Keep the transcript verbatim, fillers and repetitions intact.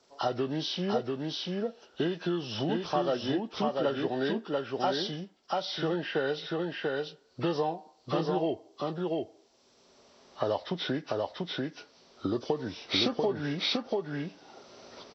à domicile, à domicile, et que vous et travaillez, que vous toute, travaillez la journée, toute la journée, assis, assis sur une chaise, sur une chaise, devant, devant un bureau, un bureau. Alors tout de suite, alors tout de suite, le produit, ce produit, ce produit,